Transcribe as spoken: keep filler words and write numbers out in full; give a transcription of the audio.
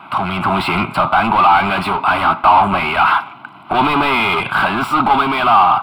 同名同姓，找单过来，我就哎呀倒霉呀、啊！郭妹妹，恨死郭妹妹了！